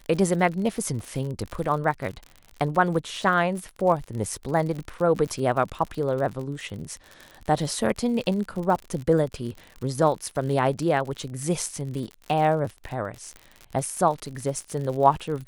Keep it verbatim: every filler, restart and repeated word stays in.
It is a magnificent thing to put on record, and one which shines forth in the splendid probity of our popular revolutions, that a certain incorruptibility results from the idea which exists in the air of Paris, as salt exists in the water of